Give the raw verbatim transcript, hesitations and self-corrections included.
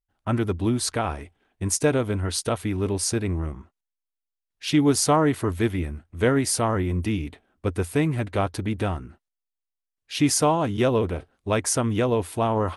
under the blue sky, instead of in her stuffy little sitting room. She was sorry for Vivian, very sorry indeed, but the thing had got to be done. She saw a yellowed, like some yellow flower